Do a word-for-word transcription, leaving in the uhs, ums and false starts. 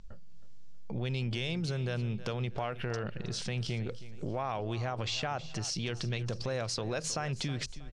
winning games, and then Tony Parker is thinking, wow, we have a shot this year to make the playoffs, so let's sign two